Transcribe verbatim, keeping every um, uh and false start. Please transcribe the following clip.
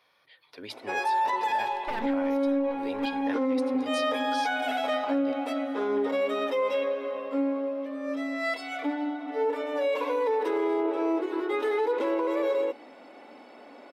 Twisting its head left and right, blinking and twisting its wings. I did.